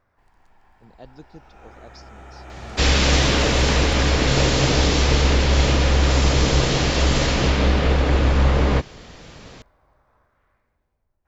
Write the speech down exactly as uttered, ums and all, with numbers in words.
An advocate of abstinence.